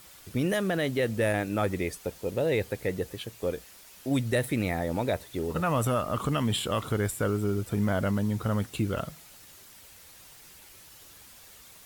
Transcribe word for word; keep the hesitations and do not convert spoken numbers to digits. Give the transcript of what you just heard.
mindenben egyet, de nagy részt akkor beleértek egyet, és akkor úgy definiálja magát, hogy jó. Akkor nem, az a, akkor nem is akkor szerveződött, hogy merre menjünk, hanem hogy kivel.